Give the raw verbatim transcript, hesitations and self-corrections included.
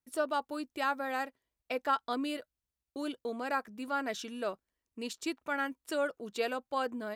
तिचो बापूय त्या वेळार एका अमीर उल उमराक दिवान आशिल्लो, निश्चीतपणान चड उंचेलो पद न्हय.